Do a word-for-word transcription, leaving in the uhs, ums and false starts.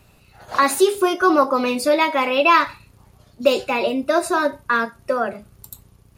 Así fue como comenzó la carrera del talentoso actor.